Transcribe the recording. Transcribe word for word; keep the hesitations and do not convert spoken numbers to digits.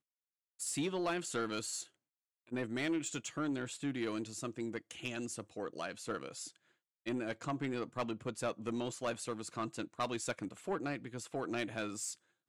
see the live service, and they've managed to turn their studio into something that can support live service. In a company that probably puts out the most live service content, probably second to Fortnite, because Fortnite has